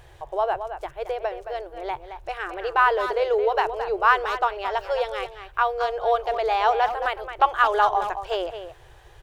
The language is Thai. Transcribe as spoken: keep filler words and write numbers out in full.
เพราะว่าแบบอยากให้เต้ไปเป็นเพื่อนหนูนี่แหละไปหามาที่บ้านเลยจะได้รู้ว่าแบบมึงอยู่บ้านไหมตอนนี้แล้วคือยังไงเอาเงินโอนกันไปแล้วแล้วทำไมต้องเอาเราออกจากเพจ